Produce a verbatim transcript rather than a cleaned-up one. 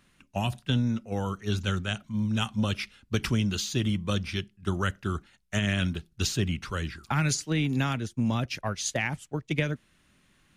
often, or is there that not much between the city budget director and the city treasurer? Honestly, not as much. Our staffs work together.